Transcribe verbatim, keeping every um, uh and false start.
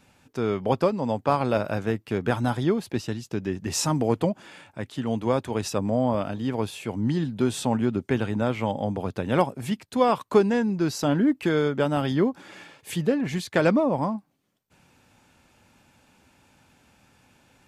bretonne. On en parle avec Bernard Riot, spécialiste des, des saints bretons, à qui l'on doit tout récemment un livre sur mille deux cents lieux de pèlerinage en, en Bretagne. Alors, Victoire Conen de Saint-Luc, euh, Bernard Riot, fidèle jusqu'à la mort, hein.